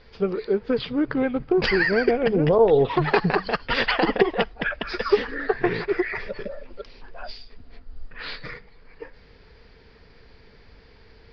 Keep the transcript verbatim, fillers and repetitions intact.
It's a schmooker in the pussy, man. No.